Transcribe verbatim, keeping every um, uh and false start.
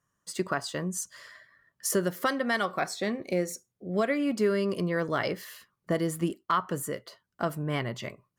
two questions. So the fundamental question is, what are you doing in your life that is the opposite of managing?